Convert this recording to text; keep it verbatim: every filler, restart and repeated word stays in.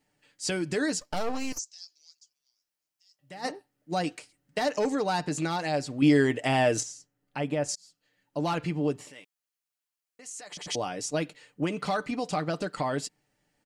So there is always that, like, that overlap is not as weird as I guess a lot of people would think. This sexualized, like when car people talk about their cars,